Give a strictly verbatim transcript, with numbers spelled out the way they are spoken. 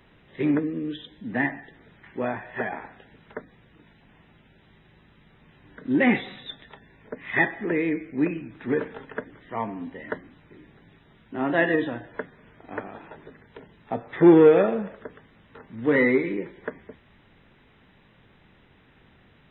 things that were heard, lest haply we drift from them. Now that is a, a, a poor way